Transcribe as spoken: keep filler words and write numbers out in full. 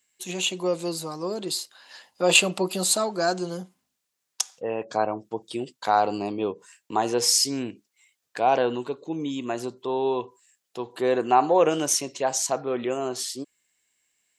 Tu já chegou a ver os valores? Eu achei um pouquinho salgado, né? É, cara, é um pouquinho caro, né, meu? Mas assim, cara, eu nunca comi, mas eu tô, tô querendo, namorando assim, entre a sabe, olhando assim.